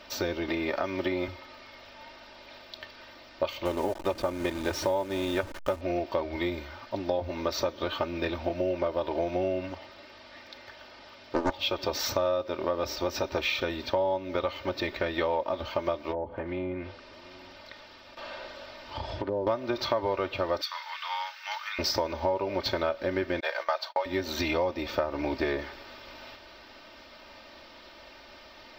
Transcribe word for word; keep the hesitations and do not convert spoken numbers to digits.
يسر لي أمري واحلل عقدة من لساني يفقهوا قولي اللهم سرخ عني الهموم والغموم ووحشة الصدر ووسوسة الشيطان برحمتك یا ارحم الراحمین. خداوند تبارک و تعالی ما انسانها رو متنعم به نعمتهای زیادی فرموده.